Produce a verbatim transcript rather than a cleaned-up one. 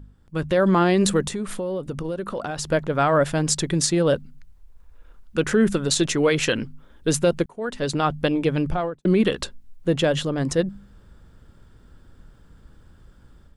But their minds were too full of the political aspect of our offense to conceal it. The truth of the situation is that the court has not been given power to meet it, the judge lamented.